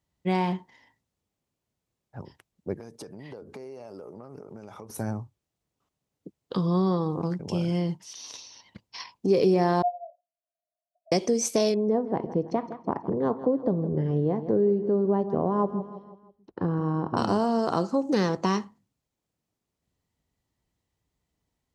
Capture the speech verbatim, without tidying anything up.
ra. Không, mình có thể chỉnh được cái uh, lượng nói lượng nên là không sao. Ồ, oh, ok. Wow. Vậy uh, để tôi xem, nếu vậy thì chắc khoảng uh, cuối tuần này á, tôi tôi qua chỗ ông. Uh, ở ở khúc nào ta?